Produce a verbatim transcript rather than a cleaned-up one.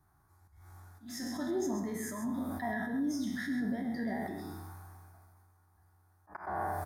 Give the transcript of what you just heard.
Ils se produisent en décembre à la remise du prix Nobel de la paix.